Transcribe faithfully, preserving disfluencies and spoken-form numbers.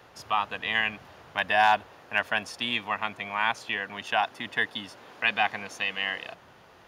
spot that Aaron, my dad, and our friend Steve were hunting last year, and we shot two turkeys right back in the same area.